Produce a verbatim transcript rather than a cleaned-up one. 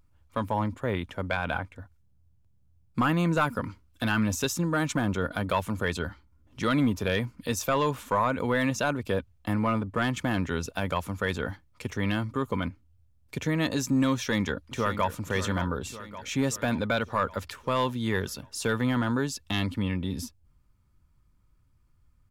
from falling prey to a bad actor. My name's Akram, and I'm an assistant branch manager at Gulf and Fraser. Joining me today is fellow fraud awareness advocate and one of the branch managers at Gulf and Fraser, Katrina Bruckelman. Katrina is no stranger to our Gulf and Fraser members. She has spent the better part of twelve years serving our members and communities.